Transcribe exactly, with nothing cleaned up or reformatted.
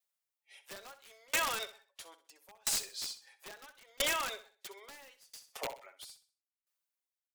They are not immune to divorces. They are not immune to marriage problems.